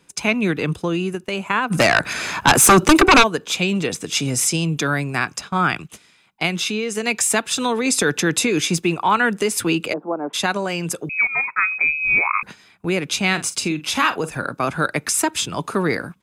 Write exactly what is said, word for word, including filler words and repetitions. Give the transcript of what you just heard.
tenured employee that they have there. Uh, so think about all the changes that she has seen during that time. And she is an exceptional researcher, too. She's being honored this week as one of Chatelain's. We had a chance to chat with her about her exceptional career.